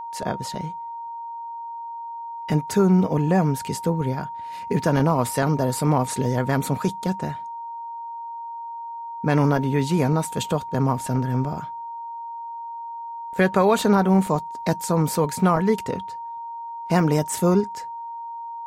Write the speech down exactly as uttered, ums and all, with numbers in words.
över sig. En tunn och lömsk historia utan en avsändare som avslöjar vem som skickat det. Men hon hade ju genast förstått vem avsändaren var. För ett par år sedan hade hon fått ett som såg snarlikt ut. Hemlighetsfullt,